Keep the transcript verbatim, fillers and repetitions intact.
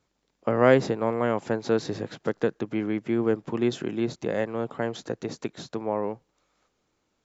a rise in online offences is expected to be reviewed when police release their annual crime statistics tomorrow